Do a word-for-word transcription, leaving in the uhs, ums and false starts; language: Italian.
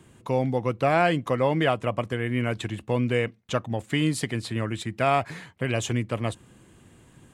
Con Bogotà, in Colombia, altra parte della linea ci risponde Giacomo Finzi, che insegna all'università Relazioni Internazionali.